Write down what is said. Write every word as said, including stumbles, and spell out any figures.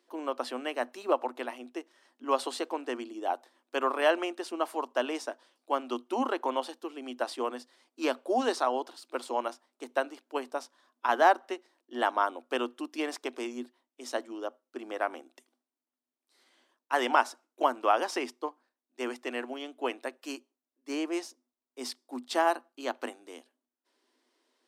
connotación negativa porque la gente lo asocia con debilidad, pero realmente es una fortaleza cuando tú reconoces tus limitaciones y acudes a otras personas que están dispuestas a darte la mano, pero tú tienes que pedir esa ayuda primeramente. Además, cuando hagas esto, debes tener muy en cuenta que debes escuchar y aprender.